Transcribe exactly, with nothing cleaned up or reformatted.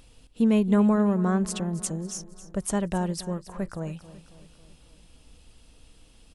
He made no more remonstrances, but set about his work quickly.